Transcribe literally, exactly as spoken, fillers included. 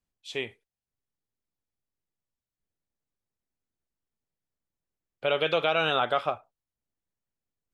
Sí. ¿Pero qué tocaron en la caja?